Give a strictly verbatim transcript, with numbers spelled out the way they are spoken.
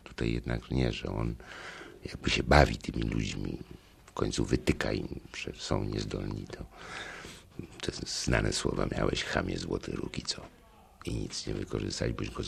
Tutaj jednak nie, że on jakby się bawi tymi ludźmi, w końcu wytyka im, że są niezdolni. To, to znane słowa miałeś, chamie złote róg i co? I nic nie wykorzystali, boś go